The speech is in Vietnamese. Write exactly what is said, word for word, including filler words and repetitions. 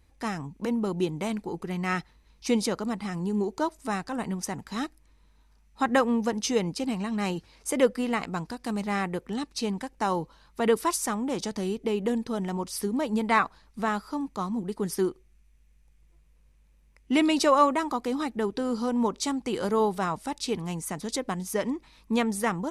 cảng bên bờ biển Đen của Ukraine, chuyên chở các mặt hàng như ngũ cốc và các loại nông sản khác. Hoạt động vận chuyển trên hành lang này sẽ được ghi lại bằng các camera được lắp trên các tàu và được phát sóng để cho thấy đây đơn thuần là một sứ mệnh nhân đạo và không có mục đích quân sự. Liên minh châu Âu đang có kế hoạch đầu tư hơn một trăm tỷ euro vào phát triển ngành sản xuất chất bán dẫn nhằm giảm bớt